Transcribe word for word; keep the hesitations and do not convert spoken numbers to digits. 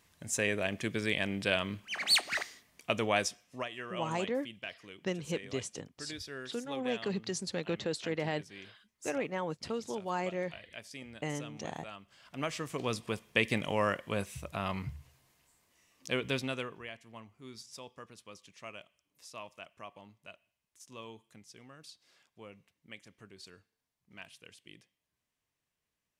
and say that I'm too busy, and um, otherwise write your own wider like, feedback loop than hip say, distance. Like, Producer, so normally I go hip distance when I go I'm, toe straight I'm ahead. But right now with toes a little wider. I, I've seen and, some with, um, I'm not sure if it was with Bacon or with, um, there, there's another reactive one whose sole purpose was to try to solve that problem that slow consumers would make the producer match their speed.